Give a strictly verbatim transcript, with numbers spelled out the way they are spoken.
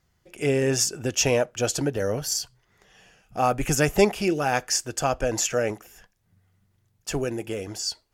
is the champ, Justin Medeiros, uh, because I think he lacks the top-end strength to win the games.